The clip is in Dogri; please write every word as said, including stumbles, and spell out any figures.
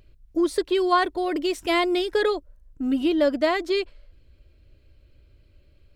उस क्यूआर कोड गी स्कैन नेईं करो। मिगी लगदा ऐ जे